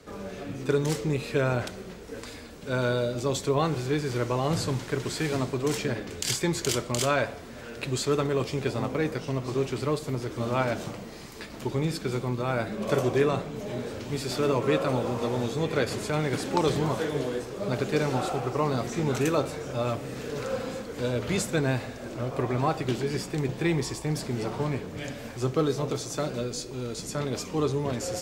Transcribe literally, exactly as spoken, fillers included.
trenutnih zaostrovanj v zvezi z rebalansom, ker posega na področje sistemske zakonodaje, ki bo seveda imela učinke za naprej, tako na področju zdravstvene zakonodaje, pokojninske zakonodaje, trgu dela. Mi se seveda obetamo, da bomo znotraj socialnega sporazuma, na katerem smo pripravljeni aktivno delati, bistvene problematike v zvezi s temi tremi sistemskimi zakoni zaprli znotraj socialnega sporazuma in se